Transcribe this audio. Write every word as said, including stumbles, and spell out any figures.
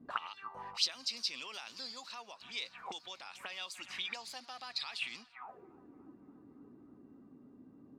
卡。详情请浏览乐悠卡网页或拨打三一四七一三八八查询。